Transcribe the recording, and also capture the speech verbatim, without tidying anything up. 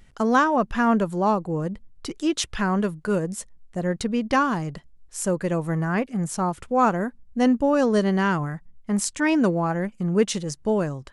Allow a pound of logwood to each pound of goods that are to be dyed. Soak it overnight in soft water, then boil it an hour, and strain the water in which it is boiled.